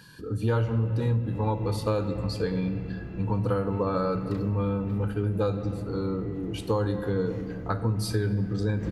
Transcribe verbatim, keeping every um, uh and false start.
viajam no tempo e vão ao passado e conseguem encontrar lá toda uma, uma realidade uh, histórica a acontecer no presente.